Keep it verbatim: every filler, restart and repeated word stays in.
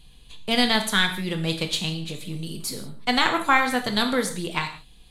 in enough time for you to make a change if you need to. And that requires that the numbers be accurate.